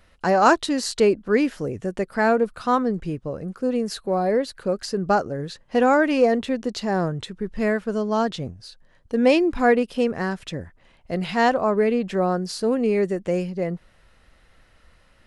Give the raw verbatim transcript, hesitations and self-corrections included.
I ought to state briefly that the crowd of common people, including squires, cooks, and butlers, had already entered the town to prepare for the lodgings. The main party came after, and had already drawn so near that they had entered